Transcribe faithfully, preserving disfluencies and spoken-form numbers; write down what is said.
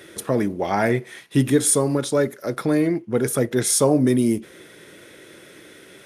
That's probably why he gets so much, like, acclaim, but it's like there's so many